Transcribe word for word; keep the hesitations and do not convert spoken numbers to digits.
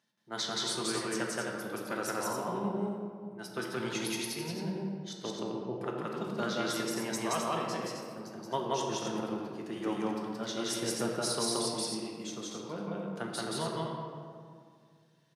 Наши особые рецепты настолько разнообразны, настолько нечувствительны, что у продуктов, даже если не сладкие, может быть, что какие-то йогурты, даже если это соус и что-то такое, там все равно